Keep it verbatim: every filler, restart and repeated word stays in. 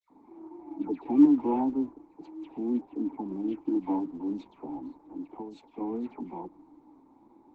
The tunnel drivers exchanged information about windstorms and told stories about